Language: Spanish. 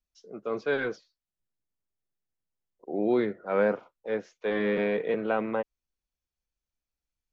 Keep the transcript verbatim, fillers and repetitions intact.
Entonces, uy, a ver, este, en la mañana